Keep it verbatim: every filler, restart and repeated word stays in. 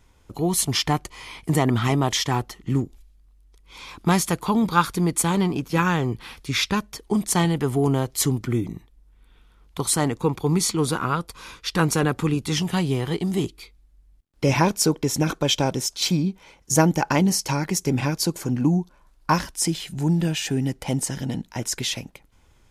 großen Stadt in seinem Heimatstaat Lu. Meister Kong brachte mit seinen Idealen die Stadt und seine Bewohner zum Blühen. Doch seine kompromisslose Art stand seiner politischen Karriere im Weg. Der Herzog des Nachbarstaates Qi sandte eines Tages dem Herzog von Lu achtzig wunderschöne Tänzerinnen als Geschenk.